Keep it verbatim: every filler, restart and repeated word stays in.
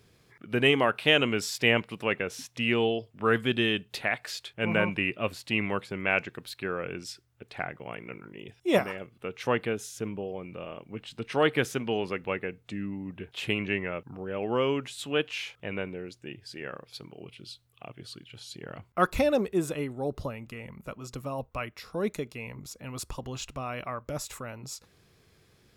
The name Arcanum is stamped with like a steel riveted text, and uh-huh. then the Of Steamworks and Magic Obscura is a tagline underneath. Yeah. And they have the Troika symbol, and the which the Troika symbol is like like a dude changing a railroad switch, and then there's the Sierra symbol, which is obviously just Sierra. Arcanum is a role-playing game that was developed by Troika Games and was published by our best friends